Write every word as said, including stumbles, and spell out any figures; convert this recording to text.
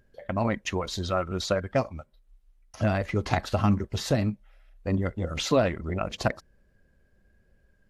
economic choices over the state of government. Uh, if you're taxed one hundred percent, then you're, you're a slave. You know, it's taxed